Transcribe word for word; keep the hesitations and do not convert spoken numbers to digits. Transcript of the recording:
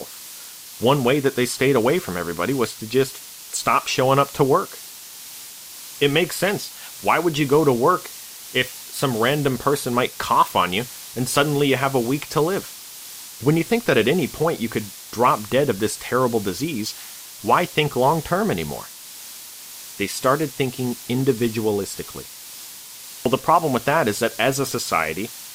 One way that they stayed away from everybody was to just stop showing up to work. It makes sense. Why would you go to work if some random person might cough on you and suddenly you have a week to live? When you think that at any point you could drop dead of this terrible disease, why think long-term anymore? They started thinking individualistically. Well, the problem with that is that as a society,